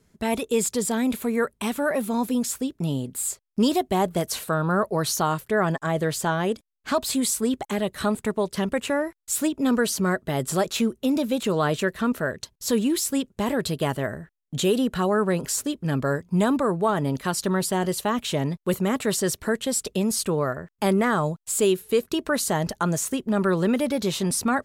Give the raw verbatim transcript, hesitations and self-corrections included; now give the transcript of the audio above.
bed is designed for your ever-evolving sleep needs. Need a bed that's firmer or softer on either side? Helps you sleep at a comfortable temperature? Sleep Number Smart Beds let you individualize your comfort, so you sleep better together. J D Power ranks Sleep Number number one in customer satisfaction with mattresses purchased in-store. And now, save fifty percent on the Sleep Number Limited Edition Smart